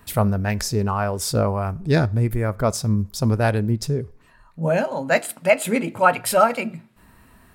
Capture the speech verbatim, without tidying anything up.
from the Manxian Isles. So uh, yeah, maybe I've got some some of that in me too. Well, that's that's really quite exciting.